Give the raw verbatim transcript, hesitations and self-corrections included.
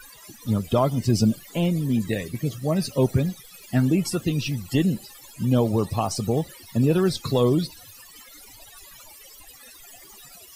you know, dogmatism any day, because one is open and leads to things you didn't know were possible, and the other is closed